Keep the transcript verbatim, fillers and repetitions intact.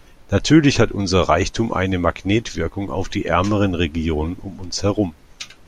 Natürlich hat unser Reichtum eine Magnetwirkung auf die ärmeren Regionen um uns herum.